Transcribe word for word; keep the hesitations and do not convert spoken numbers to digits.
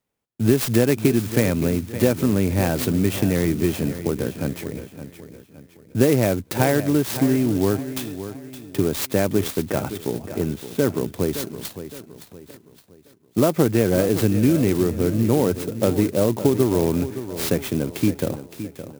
This dedicated family definitely has a missionary vision for their country. They have tirelessly worked to establish the gospel in several places. La Pradera is a new neighborhood north of the El Corderón section of Quito.